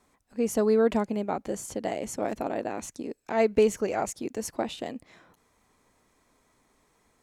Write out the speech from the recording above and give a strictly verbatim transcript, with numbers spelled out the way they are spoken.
Okay, so we were talking about this today, so I thought I'd ask you. I basically ask you this question.